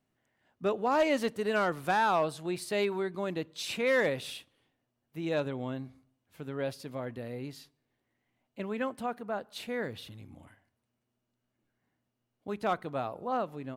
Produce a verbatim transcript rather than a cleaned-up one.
But why is it that in our vows we say we're going to cherish the other one for the rest of our days, and we don't talk about cherish anymore? We talk about love, we don't